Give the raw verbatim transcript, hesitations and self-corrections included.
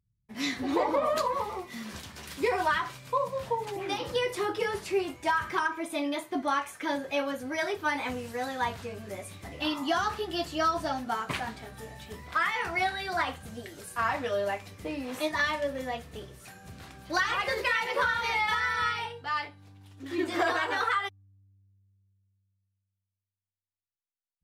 Your lap. Thank you Tokyo's Treat dot com for sending us the box because it was really fun and we really like doing this. And y'all can get y'all's own box on Tokyo Treat. I really liked these. I really liked these. And I really liked these. Like, subscribe, and comment. Bye. Bye. You did not know how to